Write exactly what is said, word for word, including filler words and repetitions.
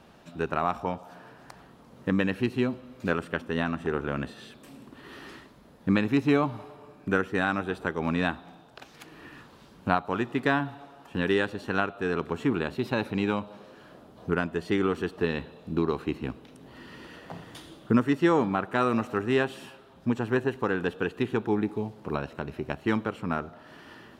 de trabajo en beneficio de los castellanos y los leoneses, en beneficio de los ciudadanos de esta comunidad. La política, señorías, es el arte de lo posible. Así se ha definido durante siglos este duro oficio. Un oficio marcado en nuestros días muchas veces por el desprestigio público, por la descalificación personal